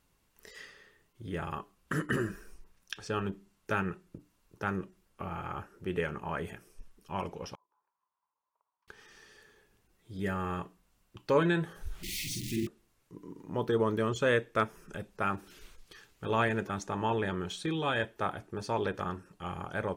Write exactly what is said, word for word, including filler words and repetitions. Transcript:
Ja se on nyt tämän, tämän ää, videon aihe, alkuosa. Ja toinen motivointi on se, että, että me laajennetaan sitä mallia myös sillä lailla, että, että me sallitaan ää, erot